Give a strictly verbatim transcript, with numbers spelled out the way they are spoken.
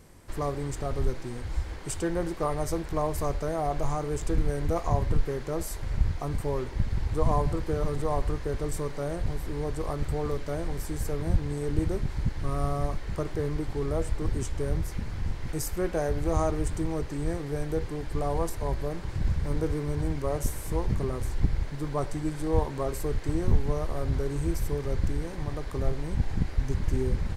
Flowering start हो जाती है। स्टैंडर्ड जो कार्नासन फ्लावर्स आता है are the harvested when the outer petals unfold. जो आउटर जो आउटर पेटल्स होता है वो जो अनफोल्ड होता है उसी समय nearly the perpendicular to stems. Spray type जो हार्वेस्टिंग होती है when the two flowers open and the remaining birds show colours. जो बाकी की जो बर्ड्स होती है वह अंदर ही शो रहती है, मतलब कलर में दिखती है।